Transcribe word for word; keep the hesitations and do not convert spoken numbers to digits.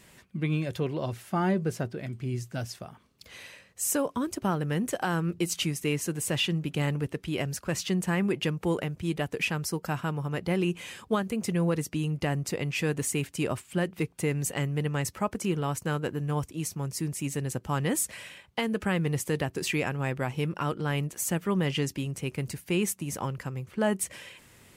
bringing a total of five Bersatu M Ps thus far. So on to Parliament. Um, it's Tuesday, so the session began with the P M's question time with Jempol M P Datuk Shamsul Kaha Muhammad Delhi wanting to know what is being done to ensure the safety of flood victims and minimise property loss now that the northeast monsoon season is upon us. And the Prime Minister Datuk Sri Anwar Ibrahim outlined several measures being taken to face these oncoming floods.